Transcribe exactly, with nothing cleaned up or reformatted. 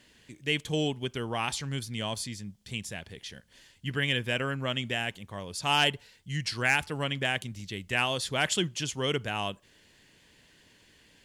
they've told with their roster moves in the offseason paints that picture. You bring in a veteran running back in Carlos Hyde. You draft a running back in D J Dallas, who actually just wrote about